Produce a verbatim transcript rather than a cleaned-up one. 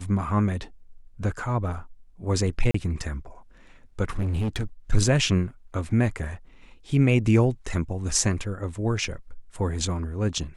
of Muhammad, the Kaaba was a pagan temple, but when he took possession of Mecca, he made the old temple the center of worship for his own religion.